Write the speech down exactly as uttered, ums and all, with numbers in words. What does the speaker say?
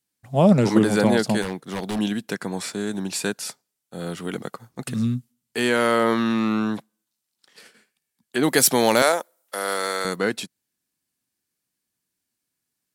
Ouais, on a joué les années, ok. Donc, genre deux mille huit, t'as commencé, deux mille sept, euh, jouer là-bas, quoi. Ok. Mm-hmm. Et, euh... Et donc, à ce moment-là, euh, bah, tu